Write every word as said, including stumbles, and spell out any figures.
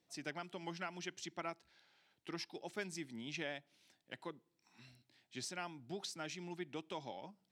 tak vám to možná může připadat trošku ofenzivní, že, jako, že se nám Bůh snaží mluvit do toho,